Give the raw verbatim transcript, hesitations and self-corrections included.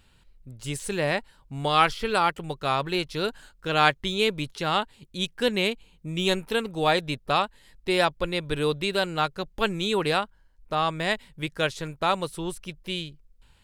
जिसलै martial art मकाबले च कराटियें बिच्चा इक ने नियंत्रण गोआई दित्ता ते अपने बरोधी दा नक्क भन्नी ओड़ेआ तां में विकर्शनता मसूस कीती।